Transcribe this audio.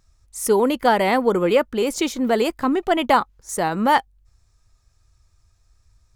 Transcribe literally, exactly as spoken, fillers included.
சோனிகாரன் ஒரு வழியா பிளேஸ்டேஷன் விலைய கம்மி பண்ணிட்டான். செம்ம.